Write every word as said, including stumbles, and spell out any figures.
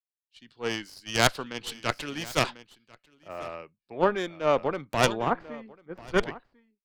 She plays the aforementioned Doctor Lisa, uh, born in uh, born in Biloxi, Mississippi.